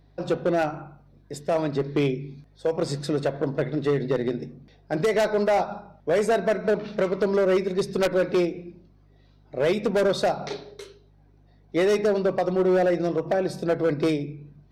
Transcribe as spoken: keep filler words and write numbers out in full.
చొప్పున ఇస్తామని చెప్పి సూపర్ సిక్స్లో చెప్పడం ప్రకటన చేయడం జరిగింది. అంతేకాకుండా వైఎస్ఆర్ ప్రభుత్వంలో రైతులకు ఇస్తున్నటువంటి రైతు భరోసా ఏదైతే ఉందో పదమూడు వేల ఐదు వందల రూపాయలు ఇస్తున్నటువంటి